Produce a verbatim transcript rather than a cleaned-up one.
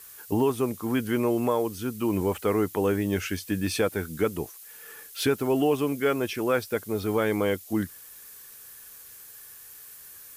Лозунг выдвинул Мао Цзэдун во второй половине шестидесятых годов. С этого лозунга началась так называемая культура.